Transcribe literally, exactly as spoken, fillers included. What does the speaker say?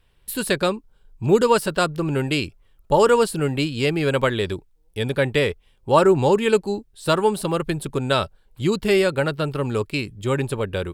క్రీస్తు శకం మూడవ శతాబ్దం నుండి పౌరవస్ నుండి ఏమీ వినబడలేదు, ఎందుకంటే వారు మౌర్యులకు సర్వం సమర్పించుకున్న యూథేయ గణతంత్రంలోకి జోడించబడ్డారు.